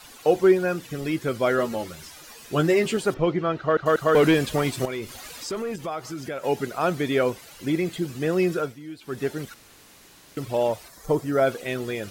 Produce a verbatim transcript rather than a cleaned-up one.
Opening them can lead to viral moments. When the interest of Pokemon card card card exploded in twenty twenty, some of these boxes got opened on video, leading to millions of views for different Paul, Pokérev, and Liam.